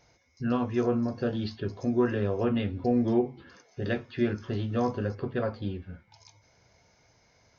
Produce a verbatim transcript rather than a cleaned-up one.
L'environnementaliste congolais René Ngongo est l'actuel président de la coopérative.